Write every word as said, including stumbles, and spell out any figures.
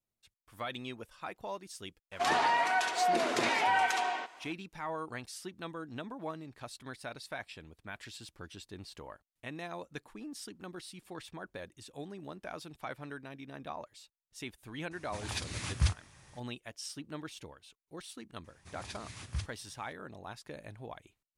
providing you with high-quality sleep every night. Sleep next. J D Power ranks Sleep Number number one in customer satisfaction with mattresses purchased in-store. And now, the Queen Sleep Number C four Smart Bed is only one thousand five hundred ninety-nine dollars. Save three hundred dollars for a limited time. Only at Sleep Number stores or sleep number dot com. Prices higher in Alaska and Hawaii.